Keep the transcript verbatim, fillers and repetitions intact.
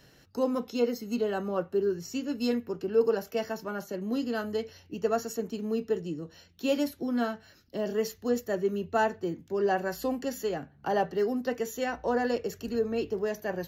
cómo quieres vivir el amor, pero decide bien porque luego las quejas van a ser muy grandes y te vas a sentir muy perdido. ¿Quieres una eh, respuesta de mi parte, por la razón que sea, a la pregunta que sea? Órale, escríbeme y te voy a estar respondiendo.